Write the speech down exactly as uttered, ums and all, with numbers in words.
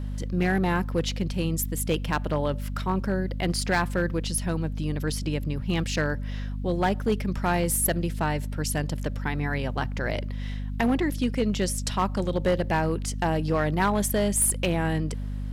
Merrimack, which contains the state capital of Concord, and Stratford, which is home of the University of New Hampshire, will likely comprise seventy-five percent of the primary electorate. I wonder if you can just talk a little bit about uh, your analysis and